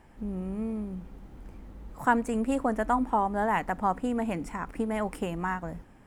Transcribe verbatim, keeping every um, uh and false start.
อืมความจริงพี่ควรจะต้องพร้อมแล้วแหละแต่พอพี่มาเห็นฉากพี่ไม่โอเคมากเลย